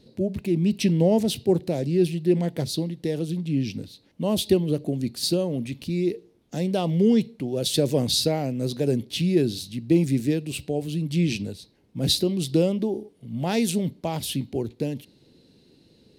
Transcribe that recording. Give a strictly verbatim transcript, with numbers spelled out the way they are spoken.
Pública emite novas portarias de demarcação de terras indígenas. Nós temos a convicção de que ainda há muito a se avançar nas garantias de bem viver dos povos indígenas, mas estamos dando mais um passo importante.